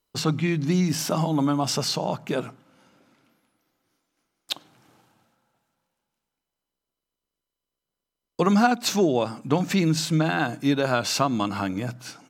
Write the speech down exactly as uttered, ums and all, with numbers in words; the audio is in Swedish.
Och så Gud visar honom en massa saker. Och de här två, de finns med i det här sammanhanget.